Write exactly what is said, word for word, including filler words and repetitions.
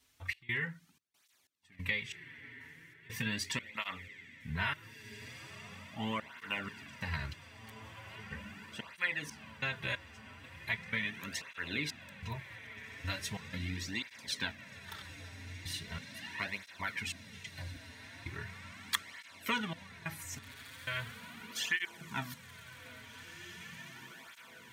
up here to engage. If it is turned on now, or I release the hand. So activate is that uh, activated until release. That's why I use the step. So, uh, having micro and receiver. Furthermore, I have uh, two. I've